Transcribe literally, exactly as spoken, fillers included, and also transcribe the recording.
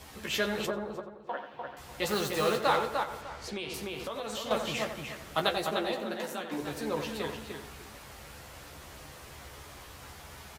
Причем, если же сделали так, смесь, смесь, то она разрешена в пищу. Однако, несмотря на это, наказали мудрецы нарушители.